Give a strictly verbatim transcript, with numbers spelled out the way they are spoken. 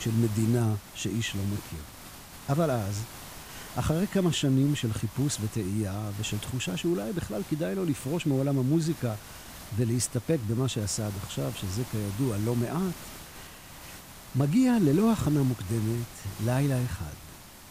של מדינה שאיש לא מכיר. אבל אז, אחרי כמה שנים של חיפוש וטעייה ושל תחושה שאולי בכלל כדאי לו לפרוש מעולם המוזיקה ולהסתפק במה שעשה עד עכשיו, שזה כידוע לא מעט, מגיע ללא הכנה מוקדמת לילה אחד.